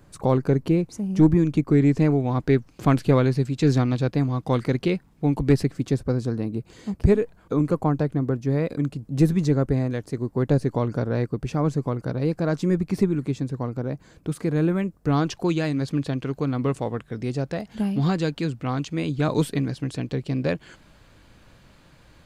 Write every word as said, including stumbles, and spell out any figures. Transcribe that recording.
Call करके जो भी उनकी क्वेरीज हैं वो वहाँ पे फंड्स के हवाले से फीचर्स जानना चाहते हैं, वहाँ कॉल करके वो उनको बेसिक फीचर्स पता चल जाएंगे। okay. फिर उनका कॉन्टैक्ट नंबर जो है उनकी जिस भी जगह पे है, लेट्स से कोई कोयटा से कॉल कर रहा है, कोई पेशावर से कॉल कर रहा है या कराची में भी किसी भी लोकेशन से कॉल कर रहा है, तो उसके रेलेवेंट ब्रांच को या इन्वेस्टमेंट सेंटर को नंबर फॉरवर्ड कर दिया जाता है। right. वहाँ जाके उस ब्रांच में या उस इन्वेस्टमेंट सेंटर के अंदर